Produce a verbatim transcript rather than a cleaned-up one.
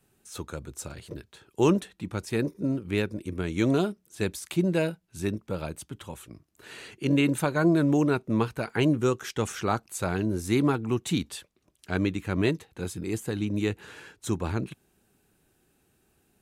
Zucker bezeichnet. Und die Patienten werden immer jünger, selbst Kinder sind bereits betroffen. In den vergangenen Monaten machte ein Wirkstoff Schlagzeilen, Semaglutid, ein Medikament, das in erster Linie zur Behandlung